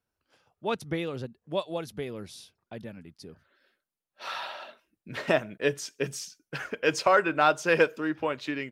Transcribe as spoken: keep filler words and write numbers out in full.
What's Baylor's what what is Baylor's identity to? Man, it's it's it's hard to not say a three-point shooting